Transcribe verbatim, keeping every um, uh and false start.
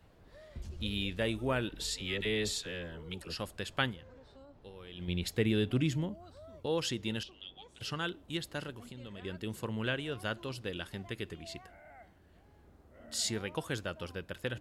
Y da igual si eres eh, Microsoft España o el Ministerio de Turismo, o si tienes una web personal y estás recogiendo mediante un formulario datos de la gente que te visita. Si recoges datos de terceras